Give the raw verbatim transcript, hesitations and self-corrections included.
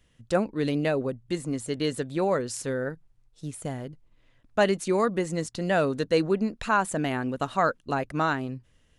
"Don't really know what business it is of yours, sir," he said, "but it's your business to know that they wouldn't pass a man with a heart like mine."